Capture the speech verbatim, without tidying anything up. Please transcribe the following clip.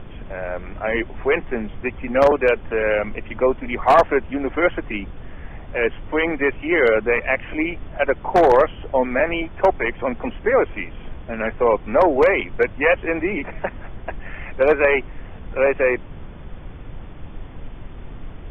Um, I, for instance, did you know that um, if you go to the Harvard University, uh, spring this year, they actually had a course on many topics on conspiracies. And I thought, no way, but yes, indeed. there is a, there is a